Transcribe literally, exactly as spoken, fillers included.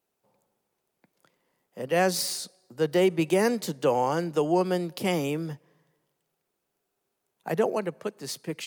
And as the day began to dawn, the woman came. I don't want to put this picture